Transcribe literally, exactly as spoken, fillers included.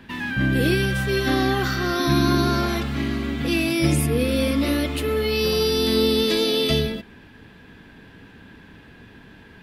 If your heart is in a dream,